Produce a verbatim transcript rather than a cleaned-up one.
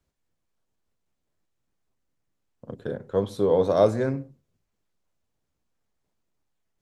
Okay. Kommst du aus Asien?